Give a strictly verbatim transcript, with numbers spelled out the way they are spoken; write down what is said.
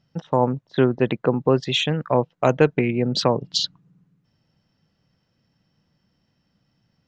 Formed through the decomposition of other barium salts.